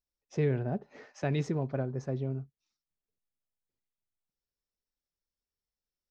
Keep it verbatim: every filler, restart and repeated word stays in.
Sí, ¿verdad? Sanísimo para el desayuno.